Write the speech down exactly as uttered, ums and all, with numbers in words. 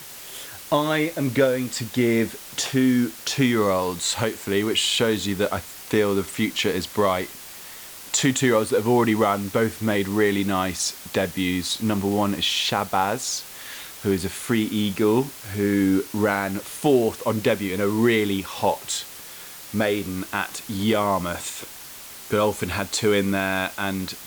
I am going to give two two-year-olds, hopefully, which shows you that I feel the future is bright. Two two-year-olds that have already run, both made really nice debuts. Number one is Shabazz, who is a free eagle, who ran fourth on debut in a really hot maiden at Yarmouth. Godolphin had two in there, and